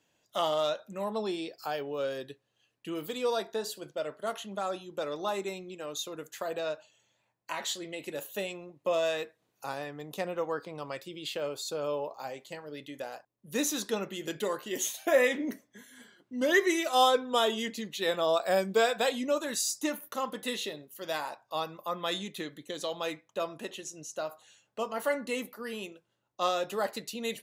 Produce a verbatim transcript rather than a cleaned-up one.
Uh, normally I would do a video like this with better production value, better lighting, you know, sort of try to actually make it a thing, but I'm in Canada working on my T V show, so I can't really do that. This is going to be the dorkiest thing maybe on my YouTube channel, and that, that you know there's stiff competition for that on, on my YouTube because all my dumb pitches and stuff. But my friend Dave Green uh, directed Teenage